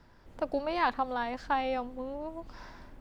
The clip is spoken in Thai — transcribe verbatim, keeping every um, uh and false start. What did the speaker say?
แต่กูไม่อยากทำร้ายใครอ่ะมึง